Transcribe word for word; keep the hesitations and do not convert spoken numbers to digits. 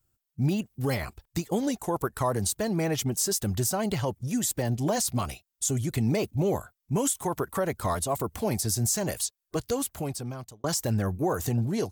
Meet Ramp, the only corporate card and spend management system designed to help you spend less money so you can make more. Most corporate credit cards offer points as incentives, but those points amount to less than their worth in real